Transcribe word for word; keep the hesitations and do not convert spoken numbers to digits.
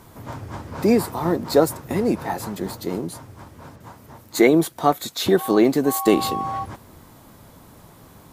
These aren't just any passengers, James. James puffed cheerfully into the station.